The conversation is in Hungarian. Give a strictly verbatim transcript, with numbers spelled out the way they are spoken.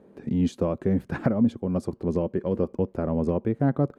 install könyvtáram, és akkor onnan szoktam az á pé, ott, ott tárom az á pé kákat,